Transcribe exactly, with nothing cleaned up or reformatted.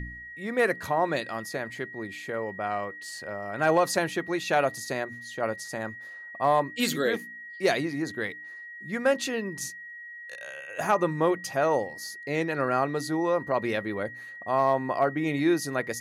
you made a comment on Sam Tripoli's show about, uh, and I love Sam Tripoli. Shout out to Sam. Shout out to Sam. Um, he's great. Yeah, he, he is great. You mentioned uh, how the motels in and around Missoula and probably everywhere um, are being used in like a